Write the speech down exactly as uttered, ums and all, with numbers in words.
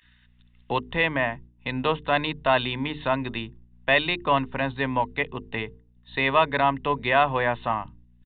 ਉੱਥੇ ਮੈਂ ਹਿੰਦੁਸਤਾਨੀ ਤਾਲੀਮੀ ਸੰਘ ਦੀ ਪਹਿਲੀ ਕਾਨਫਰੰਸ ਦੇ ਮੌਕੇ ਉੱਤੇ ਸੇਵਾਗ੍ਰਾਮ ਤੋਂ ਗਿਆ ਹੋਇਆ ਸਾਂ।